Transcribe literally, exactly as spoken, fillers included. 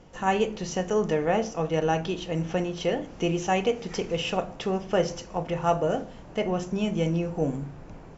Tired to settle the rest of their luggage and furniture, they decided to take a short tour first of the harbour that was near their new home.